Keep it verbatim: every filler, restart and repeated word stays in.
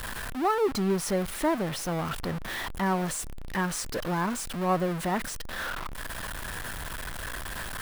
"Why do you say feather so often?" Alice asked at last, rather vexed.